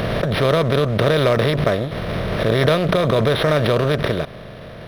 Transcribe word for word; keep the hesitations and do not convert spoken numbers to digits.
ଜ୍ୱର ବିରୁଦ୍ଧରେ ଲଢ଼େଇ ପାଇଁ ରିଡଙ୍କ ଗବେଷଣା ଜରୁରୀ ଥିଲା।